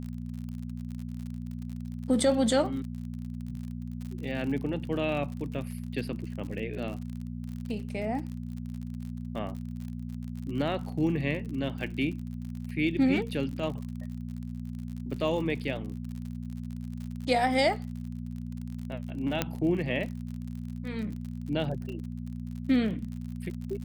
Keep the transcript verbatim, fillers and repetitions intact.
पूछो पूछो यार, मेरे को ना थोड़ा आपको टफ जैसा पूछना पड़ेगा। ठीक है। हाँ, ना खून है ना हड्डी, फिर भी हम्म चलता हूँ, बताओ मैं क्या हूँ? क्या है? ना खून है हम्म ना हड्डी, हम्म फिर भी